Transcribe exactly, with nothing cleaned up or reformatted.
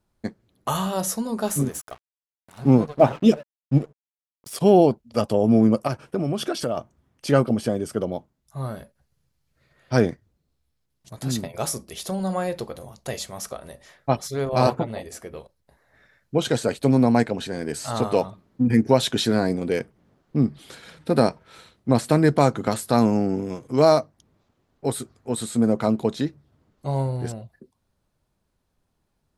ああ、そのガうん。スですか。なるうん。あ、ほどなるほど。いや、んそうだと思います。あ、でももしかしたら違うかもしれないですけども。はい。はい。まあ、確かにうん。ガスって人の名前とかでもあったりしますからね。まあ、あ、それはわあ、かんないですけど。もしかしたら人の名前かもしれないです。ちょっと、あね、詳しく知らないので。うん。ただ、まあ、スタンレーパークガスタウンはおす、おすすめの観光地あ、うです。ん。